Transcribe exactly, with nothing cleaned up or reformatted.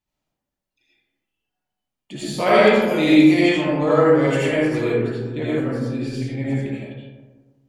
Despite the occasional word by translators, the difference is significant.